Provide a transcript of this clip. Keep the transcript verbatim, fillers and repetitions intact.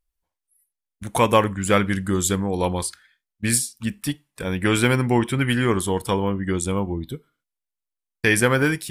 Bu kadar güzel bir gözleme olamaz. Biz gittik, yani gözlemenin boyutunu biliyoruz, ortalama bir gözleme boyutu. Teyzeme dedi ki